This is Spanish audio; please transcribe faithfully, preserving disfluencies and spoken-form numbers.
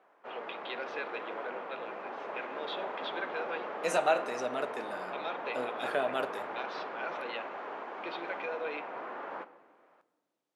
lo que quiere hacer de llevar el órgano es hermoso, que se hubiera quedado ahí. Es a Marte, es a Marte la... A Marte, a Marte. Ajá, a Marte. Más, más allá. Que se hubiera quedado ahí.